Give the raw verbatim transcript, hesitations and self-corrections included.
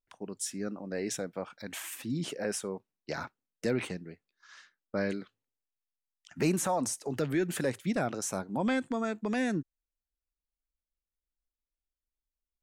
produzieren und er ist einfach ein Viech, also ja, Derrick Henry. Weil, wen sonst? Und da würden vielleicht wieder andere sagen, Moment, Moment, Moment.